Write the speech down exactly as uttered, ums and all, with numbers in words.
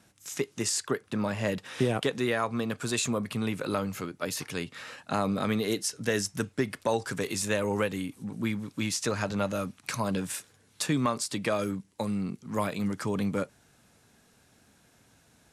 fit this script in my head, yeah. get the album in a position where we can leave it alone for a bit, basically. Um, I mean, it's there's the big bulk of it is there already. We we still had another kind of two months to go on writing and recording, but